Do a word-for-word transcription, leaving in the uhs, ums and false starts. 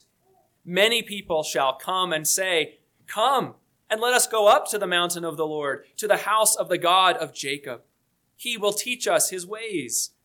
Many people shall come and say, Come, and let us go up to the mountain of the Lord, to the house of the God of Jacob. He will teach us his ways,